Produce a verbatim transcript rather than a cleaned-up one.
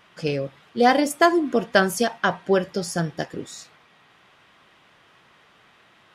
apogeo le ha restado importancia a Puerto Santa Cruz.